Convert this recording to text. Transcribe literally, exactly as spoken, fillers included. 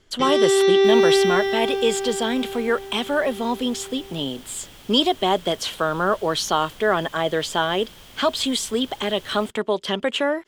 That's why the Sleep Number Smart Bed is designed for your ever-evolving sleep needs. Need a bed that's firmer or softer on either side? Helps you sleep at a comfortable temperature?